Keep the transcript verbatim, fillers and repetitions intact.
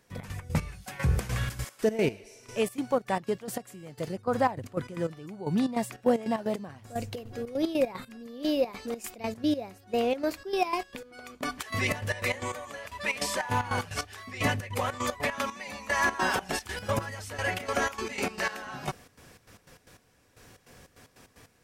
tres. Es importante otros accidentes recordar, porque donde hubo minas pueden haber más. Porque tu vida, mi vida, nuestras vidas debemos cuidar. Fíjate bien dónde pisas, fíjate cuando caminas, no vaya a ser que una mina